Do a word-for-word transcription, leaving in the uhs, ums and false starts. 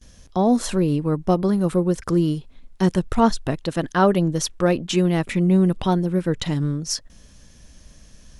All three were bubbling over with glee at the prospect of an outing this bright June afternoon upon the River Thames.